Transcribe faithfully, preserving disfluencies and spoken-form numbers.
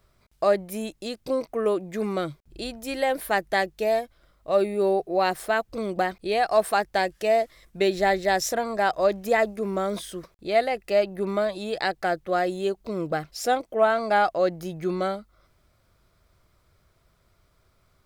Odi ikunklo juma, idilem fatake oyo wafa kungba, ye ofatake bejaja sranga odia jumansu, yeleke juma yi akatwa ye kungba, sankruanga odi juma.